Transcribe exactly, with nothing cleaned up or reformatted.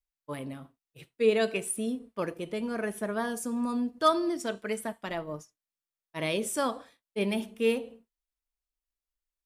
Bueno, espero que sí, porque tengo reservadas un montón de sorpresas para vos. Para eso tenés que